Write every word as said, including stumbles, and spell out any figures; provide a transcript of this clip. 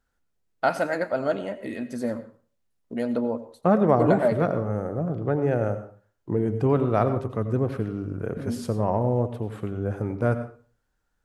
احسن حاجه في المانيا الالتزام والانضباط اه دي في كل معروف. لا حاجه. لا ألمانيا من الدول العالم المتقدمة في ال- في مم. الصناعات وفي الهندسة